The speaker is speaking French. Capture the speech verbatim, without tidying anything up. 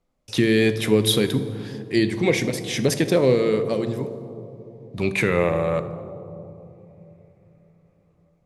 skate, tu vois, tout ça et tout. Et du coup, moi, je suis, bas- je suis basketteur euh, à haut niveau. Donc, euh,